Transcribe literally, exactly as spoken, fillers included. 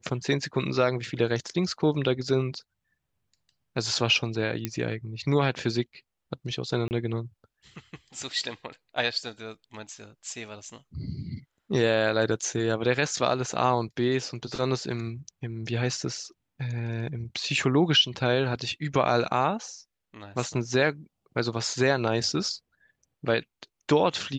von zehn Sekunden sagen, wie viele Rechts-Links-Kurven da sind. Also es war schon sehr easy eigentlich. Nur halt Physik hat mich auseinandergenommen. So schlimm, oder? Ah ja, stimmt, du meinst ja, C war das, ne? Ja, yeah, leider C. Aber der Rest war alles A und Bs und besonders im, im, wie heißt es, äh, im psychologischen Teil hatte ich überall As, Nice. was ein sehr, also was sehr nice ist, weil dort fliegen